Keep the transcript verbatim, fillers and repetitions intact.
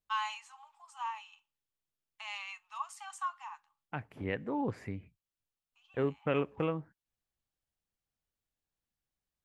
Mas o mucunzá é doce ou salgado? Aqui é doce. E Eu, é. pelo, pelo,